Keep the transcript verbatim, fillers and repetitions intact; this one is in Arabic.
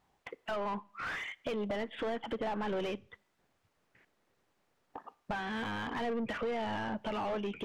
اه البنات الصغيرة تحب تلعب مع الولاد. فانا بنت اخويا طلعوا لي